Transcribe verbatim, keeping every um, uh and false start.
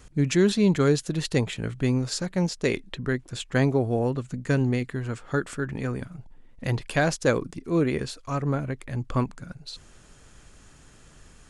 New Jersey enjoys the distinction of being the second state to break the stranglehold of the gun makers of Hartford and Ilion, and to cast out the odious automatic and pump guns.